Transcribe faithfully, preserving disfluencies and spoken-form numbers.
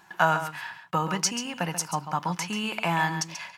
of boba tea, but it's called bubble tea, and